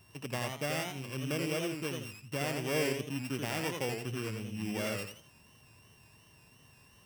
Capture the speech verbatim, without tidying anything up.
Think about that and, and many other things down the road, the future of agriculture here in the U S